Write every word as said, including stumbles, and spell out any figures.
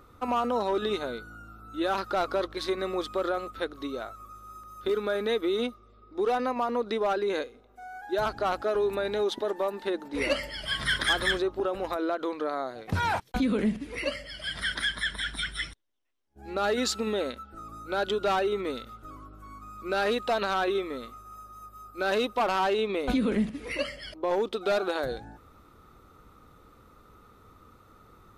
मानो होली है, यह कहकर किसी ने मुझ पर रंग फेंक दिया। फिर मैंने भी बुरा न मानो दिवाली है, यह कहकर मैंने उस पर बम फेंक दिया। आज मुझे पूरा मोहल्ला ढूंढ रहा है। ना इश्क में, ना जुदाई में, ना ही तन्हाई में, ना ही पढ़ाई में बहुत दर्द है।